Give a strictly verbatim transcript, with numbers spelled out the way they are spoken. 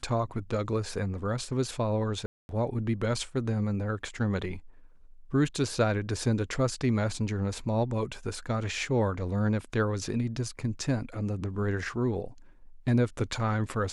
talk with Douglas and the rest of his followers what would be best for them in their extremity. Bruce decided to send a trusty messenger in a small boat to the Scottish shore to learn if there was any discontent under the British rule, and if the time for a